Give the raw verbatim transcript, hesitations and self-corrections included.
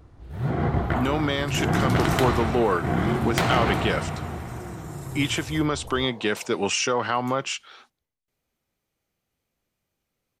No man should come before the Lord without a gift. Each of you must bring a gift that will show how much